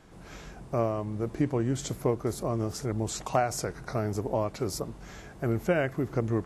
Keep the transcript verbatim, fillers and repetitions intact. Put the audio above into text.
Um, that people used to focus on the sort of most classic kinds of autism. And in fact, we've come to a